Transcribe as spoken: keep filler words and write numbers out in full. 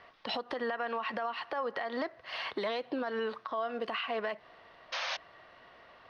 تحط اللبن واحده واحده وتقلب لغايه ما القوام بتاعها يبقى